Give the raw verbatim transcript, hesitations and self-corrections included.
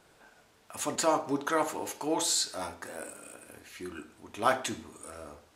Van Taak Woodcraft, of course, uh, if you would like to uh,